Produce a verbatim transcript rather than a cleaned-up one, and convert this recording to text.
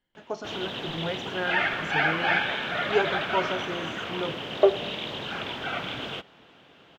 Las cosas son las que muestran, las que se ven, y otras cosas es lo